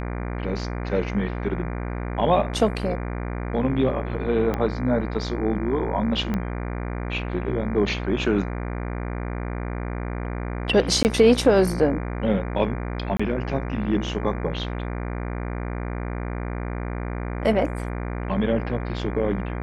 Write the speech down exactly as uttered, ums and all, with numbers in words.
biraz tercüme ettirdim. Ama Çok iyi. onun bir e, hazine haritası olduğu anlaşılmıyor. Şifreli. Ben de o şifreyi çözdüm. Çö- şifreyi çözdün. Evet. Am- Amiral Takdil diye bir sokak var. Evet. Amiral Takdil sokağa gidiyor.